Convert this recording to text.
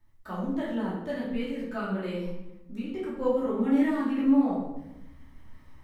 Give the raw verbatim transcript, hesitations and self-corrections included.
கவுண்டர்ல அத்தன பேர் இருக்காங்களே, வீட்டுக்கு போக ரொம்ப நேரம் ஆகிடுமோ?